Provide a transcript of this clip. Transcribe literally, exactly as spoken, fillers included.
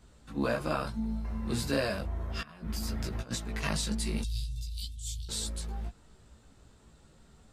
Whoever was there had the perspicacity, the interest